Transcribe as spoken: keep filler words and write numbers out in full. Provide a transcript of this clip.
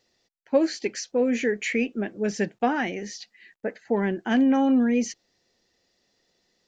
Post-exposure treatment was advised, but for an unknown reason.